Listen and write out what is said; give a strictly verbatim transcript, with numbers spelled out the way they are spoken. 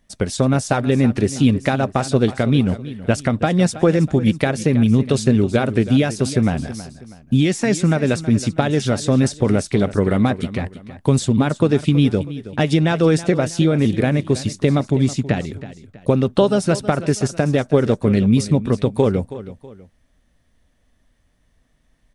Las personas hablen entre sí en cada paso del camino. Las campañas pueden publicarse en minutos en lugar de días o semanas. Y esa es una de las principales razones por las que la programática, con su marco definido, ha llenado este vacío en el gran ecosistema publicitario. Cuando todas las partes están de acuerdo con el mismo protocolo,